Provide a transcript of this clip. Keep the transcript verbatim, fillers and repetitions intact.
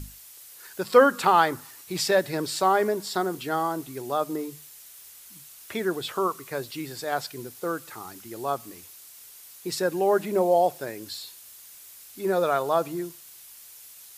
The third time he said to him, Simon, son of John, do you love me? Peter was hurt because Jesus asked him the third time, do you love me? He said, Lord, you know all things. You know that I love you.